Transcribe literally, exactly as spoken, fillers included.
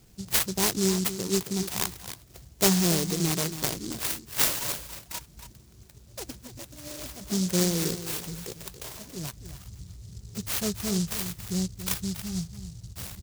So that means that we can attack the head and other things. I'm very excited. It's okay. Yes, it's okay.